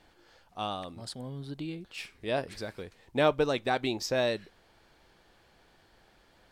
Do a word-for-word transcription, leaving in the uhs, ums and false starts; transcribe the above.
Um, Unless one of them was a D H. Yeah, exactly. Now, but like that being said,